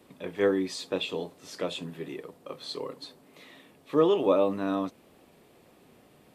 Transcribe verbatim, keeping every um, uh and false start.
a very special discussion video of sorts. For a little while now,